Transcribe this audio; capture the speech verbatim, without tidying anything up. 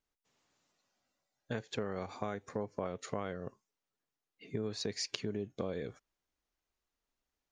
After a high-profile trial, he was executed by a